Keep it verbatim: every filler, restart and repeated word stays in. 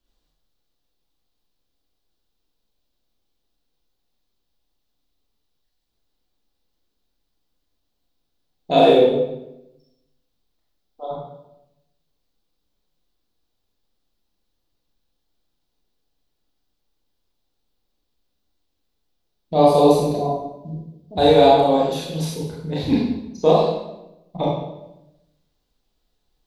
ايوه. آه. اه خلاص انت معاك. ايوه يا عم، وحش خلاص فكك منه. صح. آه.